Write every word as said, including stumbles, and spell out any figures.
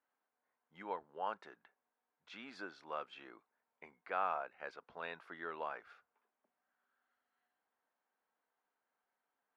You are wanted. Jesus loves you, and God has a plan for your life.